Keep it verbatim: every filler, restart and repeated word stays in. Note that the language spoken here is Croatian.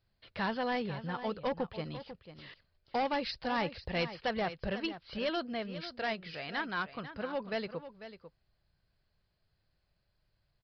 Kazala je jedna od okupljenih. Ovaj štrajk predstavlja prvi cjelodnevni štrajk žena nakon prvog velikog